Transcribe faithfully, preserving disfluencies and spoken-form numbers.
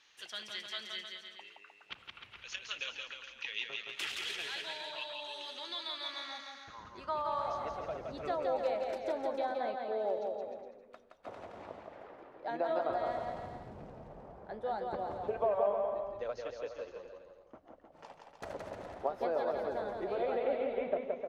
저 전진 전진. 생선 내가 볼게요. 아이고 노노노노노노. 이거 이 점 오 개 이 점 오 개 하나 있고. 안 좋네. 안 좋아 안 좋아. 칠 번. 내가 실수했어 이거. 왔어요 왔어요.